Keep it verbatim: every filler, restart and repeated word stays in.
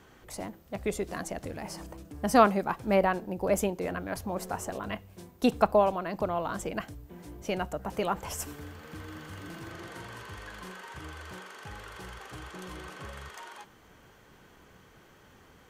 ja kysytään sieltä yleisöltä. Ja se on hyvä meidän niin kuin esiintyjänä myös muistaa sellainen kikka kolmonen, kun ollaan siinä, siinä tota, tilanteessa.